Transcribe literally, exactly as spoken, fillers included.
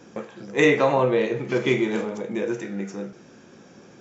Hey come on man. Okay okay never mind. Yeah just take the next one.